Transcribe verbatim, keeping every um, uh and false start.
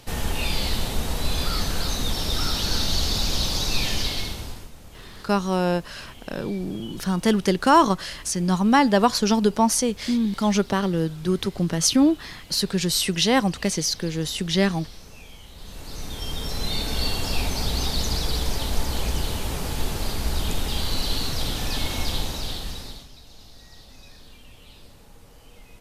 Corps, euh, euh, ou, enfin, tel ou tel corps, c'est normal d'avoir ce genre de pensée. Mmh. Quand je parle d'autocompassion, ce que je suggère, en tout cas c'est ce que je suggère en